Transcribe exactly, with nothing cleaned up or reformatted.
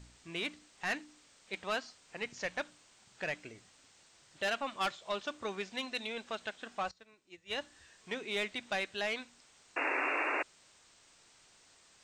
need, and it was and it's set up correctly. Terraform also provisioning the new infrastructure faster and easier. New E L T pipeline